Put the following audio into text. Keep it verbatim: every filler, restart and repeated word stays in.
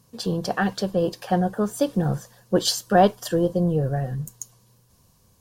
protein to activate chemical signals which spread through the neuron.